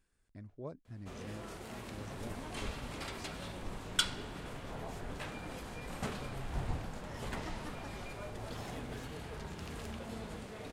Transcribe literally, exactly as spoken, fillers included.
And what an example was that.